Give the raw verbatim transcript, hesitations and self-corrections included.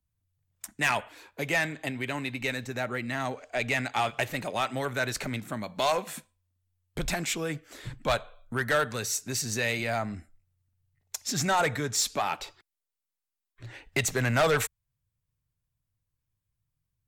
Now, again, and we don't need to get into that right now. Again, uh, I think a lot more of that is coming from above, potentially. But regardless, this is a um, this is not a good spot. It's been another